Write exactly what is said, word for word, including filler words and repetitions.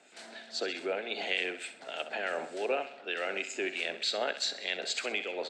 So you only have uh, power and water. They're only thirty amp sites, and it's twenty dollars